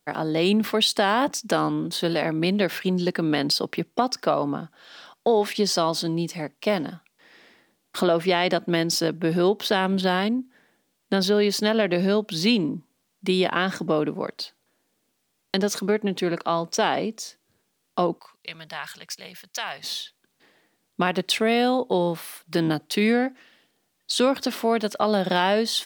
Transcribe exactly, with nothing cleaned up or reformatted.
er alleen voor staat, dan zullen er minder vriendelijke mensen op je pad komen. Of je zal ze niet herkennen. Geloof jij dat mensen behulpzaam zijn, dan zul je sneller de hulp zien die je aangeboden wordt. En dat gebeurt natuurlijk altijd, ook in mijn dagelijks leven thuis. Maar de trail of de natuur zorgt ervoor dat alle ruis